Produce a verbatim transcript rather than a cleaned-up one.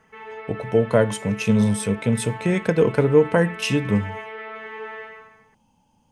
Ocupou cargos contínuos, não sei o que, não sei o que. Cadê? Eu quero ver o partido.